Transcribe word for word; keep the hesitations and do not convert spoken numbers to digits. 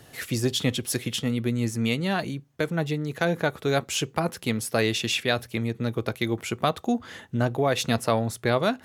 ich fizycznie czy psychicznie niby nie zmienia i pewna dziennikarka, która przypadkiem staje się świadkiem jednego takiego przypadku, nagłaśnia całą sprawę